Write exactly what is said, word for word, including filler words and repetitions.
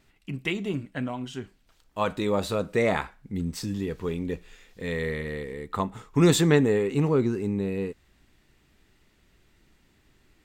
en dating-annonce. Og det var så der, min tidligere pointe øh, kom. Hun har simpelthen øh, indrykket en... Øh